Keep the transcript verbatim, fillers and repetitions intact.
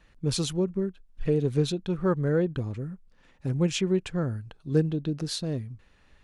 Missus Woodward paid a visit to her married daughter, and when she returned, Linda did the same.